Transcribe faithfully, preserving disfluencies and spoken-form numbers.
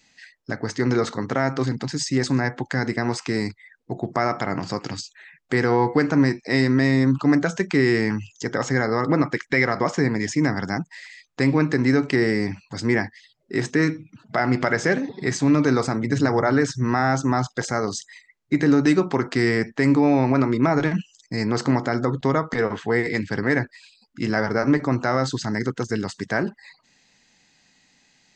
la cuestión de los contratos, entonces sí es una época, digamos que ocupada para nosotros. Pero cuéntame, eh, me comentaste que, que te vas a graduar, bueno, te, te graduaste de medicina, ¿verdad? Tengo entendido que, pues mira, este, para mi parecer, es uno de los ambientes laborales más, más pesados. Y te lo digo porque tengo, bueno, mi madre, eh, no es como tal doctora, pero fue enfermera. Y la verdad me contaba sus anécdotas del hospital